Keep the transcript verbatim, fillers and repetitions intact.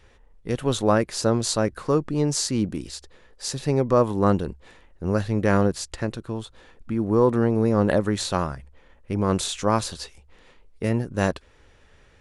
It was like some cyclopean sea beast sitting above London and letting down its tentacles bewilderingly on every side, a monstrosity in that